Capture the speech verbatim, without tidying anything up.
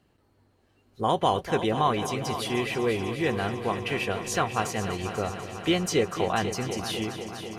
劳保特别贸易经济区是位于越南广治省向化县的一个边界口岸经济区。